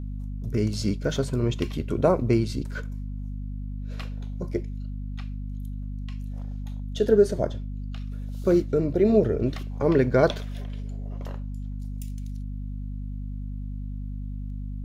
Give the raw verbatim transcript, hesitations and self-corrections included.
Basic, așa se numește kitul, da? Basic. Ok. Ce trebuie să facem? Păi, în primul rând, am legat